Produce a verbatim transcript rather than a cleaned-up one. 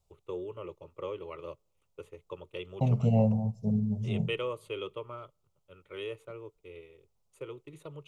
justo uno lo compró y lo guardó. Entonces como que hay mucho más. Entiendo, sí, Eh, sí. pero se lo toma, en realidad es algo que se lo utiliza mucho